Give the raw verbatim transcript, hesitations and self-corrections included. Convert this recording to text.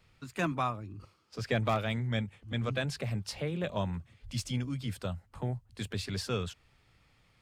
Så skal han bare ringe. Så skal han bare ringe, men, men hvordan skal han tale om de stigende udgifter på det specialiserede?